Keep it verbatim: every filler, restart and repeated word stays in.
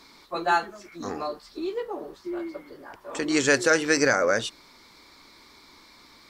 Podacki i mocki i rybołówstwa, co ty na to? Czyli, że coś wygrałaś.